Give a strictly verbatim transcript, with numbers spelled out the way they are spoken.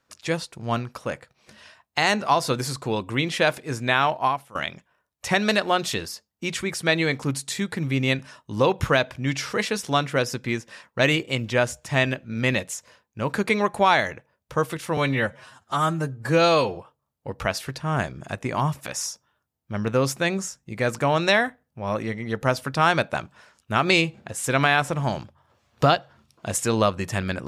Just one click. And also, this is cool, Green Chef is now offering ten-minute lunches. Each week's menu includes two convenient, low-prep, nutritious lunch recipes ready in just ten minutes. No cooking required. Perfect for when you're on the go or pressed for time at the office. Remember those things? You guys going there? Well, you're, you're pressed for time at them. Not me. I sit on my ass at home. But I still love the ten-minute